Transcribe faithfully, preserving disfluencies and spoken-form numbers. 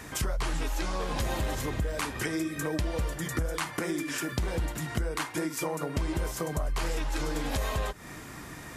Trapped in the sun, homes are barely paid. No water, we barely bathe. There better be better days on the way, that's on my game grade.